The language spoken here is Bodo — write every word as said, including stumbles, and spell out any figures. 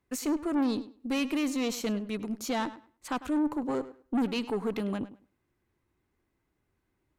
सिनफोरनि बे ग्रेजुएशन बिबुंथिया साफ्रोमखौबो मोदै गहोदोंमोन।